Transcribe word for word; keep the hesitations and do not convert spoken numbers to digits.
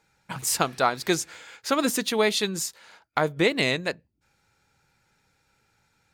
sometimes, because some of the situations I've been in that